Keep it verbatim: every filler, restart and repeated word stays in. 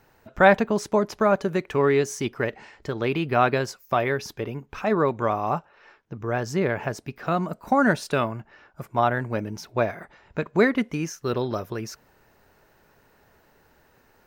Practical sports bra to Victoria's Secret to Lady Gaga's fire-spitting Pyro Bra, the brassiere has become a cornerstone of modern women's wear. But where did these little lovelies